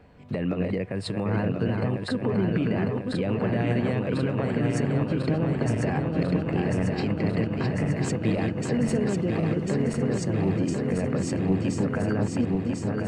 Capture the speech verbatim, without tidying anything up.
dan mengajarkan semua hal tentang kepemimpinan yang pada akhirnya akan menempatkan senyum dalam kaca dengan kehilangan cinta dan akan kesedihan. Selesai mengajarkan kepada Sang Budi, kenapa Sang Budi bukanlah si Budi